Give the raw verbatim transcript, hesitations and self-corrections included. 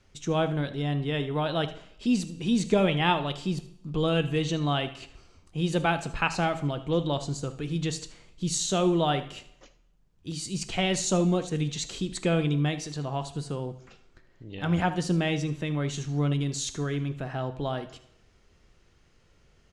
He's driving her at the end. Yeah, you're right. Like, he's he's going out. Like, he's blurred vision. Like, he's about to pass out from, like, blood loss and stuff. But he just, he's so, like, he's, he cares so much that he just keeps going and he makes it to the hospital. Yeah. And we have this amazing thing where he's just running in screaming for help. Like,